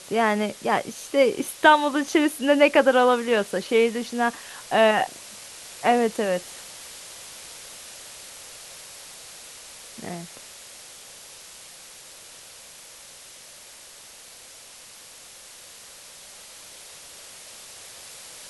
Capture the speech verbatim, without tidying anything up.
Yani ya işte İstanbul içerisinde ne kadar alabiliyorsa şehir dışına e, evet evet. Evet.